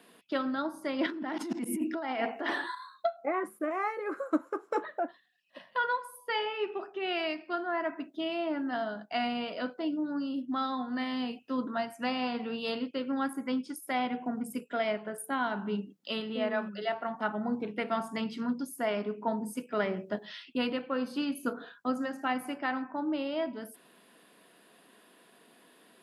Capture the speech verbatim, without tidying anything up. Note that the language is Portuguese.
que eu não sei andar de bicicleta. É sério? Eu não sei, porque quando eu era pequena, é, eu tenho um irmão, né, e tudo, mais velho, e ele teve um acidente sério com bicicleta, sabe? Ele era, hum. ele aprontava muito, ele teve um acidente muito sério com bicicleta. E aí, depois disso, os meus pais ficaram com medo, assim.